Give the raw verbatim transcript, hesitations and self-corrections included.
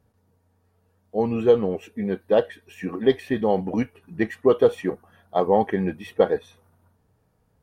On nous annonce une taxe sur l'excédent brut d'exploitation, avant qu'elle ne disparaisse.